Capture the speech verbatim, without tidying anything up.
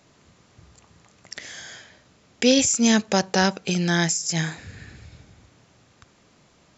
песня потап и настя